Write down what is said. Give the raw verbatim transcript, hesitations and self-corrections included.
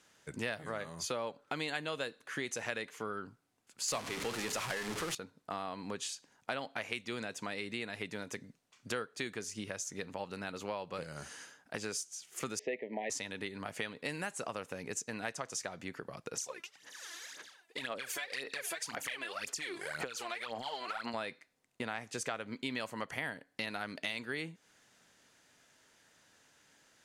Yeah, right. Know? So, I mean, I know that creates a headache for some people because you have to hire a new person, um, which I don't. I hate doing that to my A D, and I hate doing that to Dirk too because he has to get involved in that as well. But yeah. I just, for the sake of my sanity and my family, and that's the other thing. It's and I talked to Scott Bucher about this. Like, you know, it, it affects my family life too because yeah. when I go home, I'm like, you know, I just got an email from a parent, and I'm angry.